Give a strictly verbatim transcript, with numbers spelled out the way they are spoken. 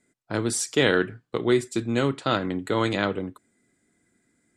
I was scared, but wasted no time in going out and